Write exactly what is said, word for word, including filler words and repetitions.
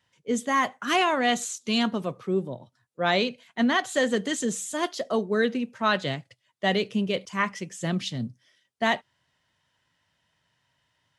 is that I R S stamp of approval, right? And that says that this is such a worthy project that it can get tax exemption. That